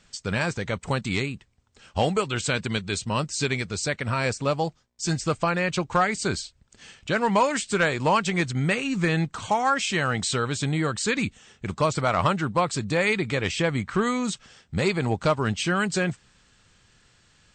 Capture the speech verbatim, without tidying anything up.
It's the NASDAQ up twenty-eight. Homebuilder sentiment this month sitting at the second highest level since the financial crisis. General Motors today launching its Maven car-sharing service in New York City. It'll cost about a hundred bucks a day to get a Chevy Cruze. Maven will cover insurance and